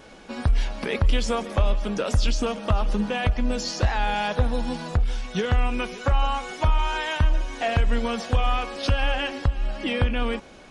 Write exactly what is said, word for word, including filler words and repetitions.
Pick yourself up and dust yourself off and back in the saddle. You're on the front line, everyone's watching, you know it.